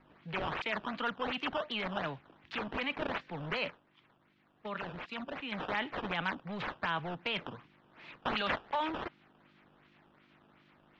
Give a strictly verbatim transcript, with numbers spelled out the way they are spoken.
de hacer control político y, de nuevo, quien tiene que responder por la gestión presidencial se llama Gustavo Petro. Y los once